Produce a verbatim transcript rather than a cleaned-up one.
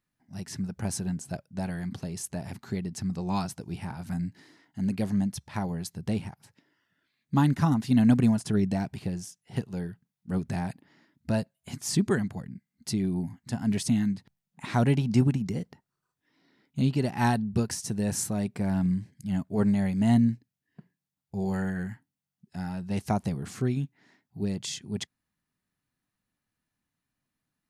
like some of the precedents that, that are in place that have created some of the laws that we have and, and the government's powers that they have. Mein Kampf, you know, nobody wants to read that because Hitler wrote that, but it's super important to to understand how did he do what he did. You know, you get to add books to this like, um, you know, Ordinary Men, or uh, They Thought They Were Free, which which